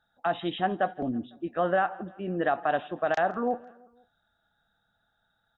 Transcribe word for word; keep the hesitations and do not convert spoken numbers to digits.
a seixanta punts i caldrà obtindre per a superar-lo